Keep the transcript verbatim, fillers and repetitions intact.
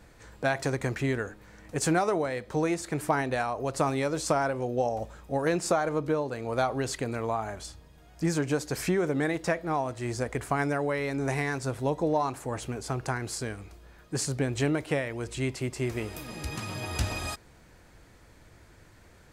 back to the computer. It's another way police can find out what's on the other side of a wall or inside of a building without risking their lives. These are just a few of the many technologies that could find their way into the hands of local law enforcement sometime soon. This has been Jim McKay with G T T V.